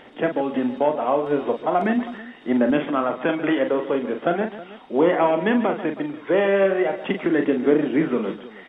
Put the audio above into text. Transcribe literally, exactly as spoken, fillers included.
tabled in both houses of Parliament, in the National Assembly and also in the Senate, where our members have been very articulate and very resolute